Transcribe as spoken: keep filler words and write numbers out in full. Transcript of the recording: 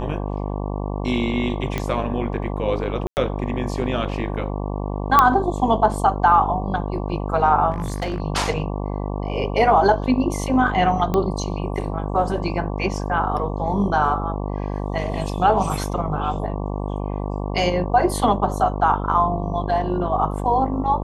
e, e ci stavano molte più cose. La tua che dimensioni ha circa? No, adesso sono passata a una più piccola, a un sei litri. E ero, la primissima era una dodici litri, una cosa gigantesca, rotonda, eh, sembrava un'astronave. E poi sono passata a un modello a forno